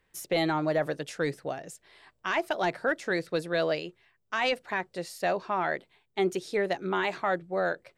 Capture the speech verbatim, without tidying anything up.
spin on whatever the truth was. I felt like her truth was really, I have practiced so hard, and to hear that my hard work